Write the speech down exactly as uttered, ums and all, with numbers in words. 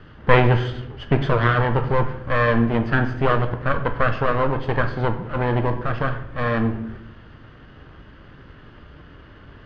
they just speak so highly of the club, um, the intensity of it, the, the pressure of it, which I guess is a, a really good pressure. Um,